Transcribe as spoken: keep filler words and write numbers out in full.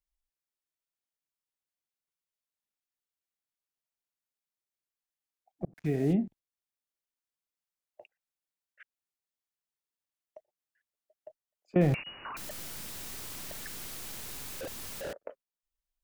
Ok. Sì.